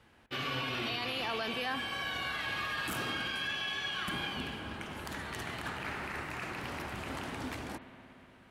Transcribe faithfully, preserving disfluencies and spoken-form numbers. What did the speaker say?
Annie, Olympia.